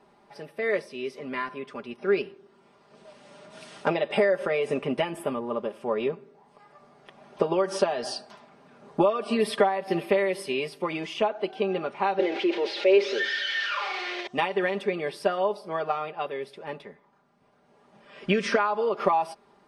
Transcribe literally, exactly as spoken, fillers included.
and Pharisees in Matthew twenty-three. I'm going to paraphrase and condense them a little bit for you. The Lord says, "Woe to you, scribes and Pharisees, for you shut the kingdom of heaven in people's faces, neither entering yourselves nor allowing others to enter. You travel across